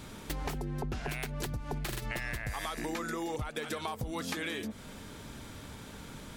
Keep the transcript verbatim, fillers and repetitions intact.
A máa gbowó lówó, adẹjọ́ máa fowó ṣeré.